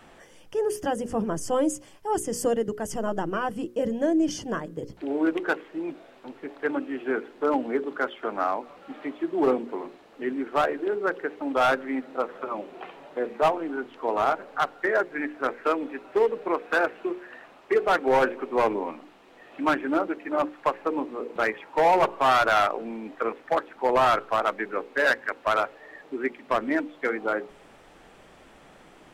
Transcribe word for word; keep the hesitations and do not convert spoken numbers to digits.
Quem nos traz informações é o assessor educacional da MAVE, Hernani Schneider. O Educacim é um sistema de gestão educacional em sentido amplo. Ele vai desde a questão da administração é, da unidade escolar até a administração de todo o processo pedagógico do aluno. Imaginando que nós passamos da escola para um transporte escolar, para a biblioteca, para os equipamentos que a unidade